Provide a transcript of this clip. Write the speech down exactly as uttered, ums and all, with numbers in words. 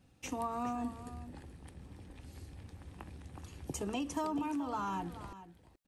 Tomato marmalade.